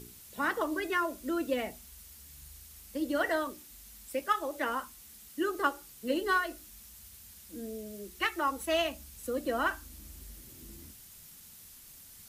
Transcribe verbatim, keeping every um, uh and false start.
thỏa thuận với nhau đưa về, thì giữa đường sẽ có hỗ trợ lương thực, nghỉ ngơi, các đoàn xe sửa chữa.